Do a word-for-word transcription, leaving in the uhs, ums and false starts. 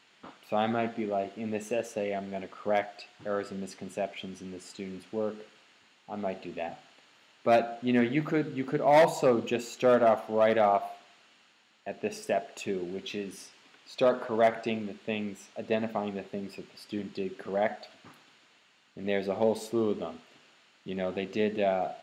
So I might be like, in this essay I'm going to correct errors and misconceptions in the student's work. I might do that. But you know, you could you could also just start off right off at this step two, which is start correcting the things, identifying the things that the student did correct. And there's a whole slew of them. You know, they did uh,